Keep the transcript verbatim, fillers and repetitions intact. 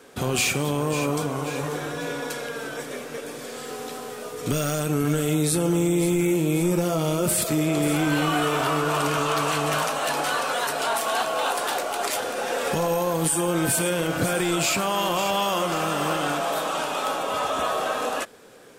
تا شام بر نیزه می رفتی با زلف پریشانم